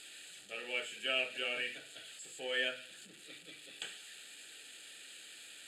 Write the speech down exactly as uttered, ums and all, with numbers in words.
Better watch your job, Johnny. It's for ya.